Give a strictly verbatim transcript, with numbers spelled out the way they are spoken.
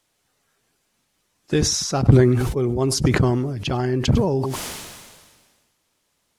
This sapling will once become a giant oak.